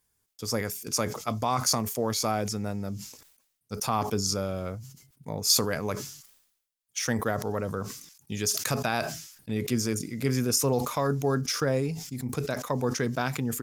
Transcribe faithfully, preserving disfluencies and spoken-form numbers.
So it's like a it's like a box on four sides, and then the the top is uh well saran like shrink wrap or whatever. You just cut that, and it gives it gives you this little cardboard tray. You can put that cardboard tray back in your